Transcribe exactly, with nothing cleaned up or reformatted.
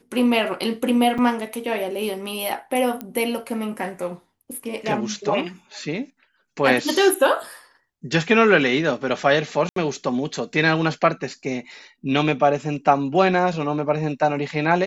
primer, el primer manga que yo había leído en mi vida, pero de lo que me encantó. Es que ¿Te era muy gustó? bueno. ¿Sí? ¿A ti no te Pues gustó? yo es que no lo he leído, pero Fire Force me gustó mucho. Tiene algunas partes que no me parecen tan buenas o no me parecen tan originales,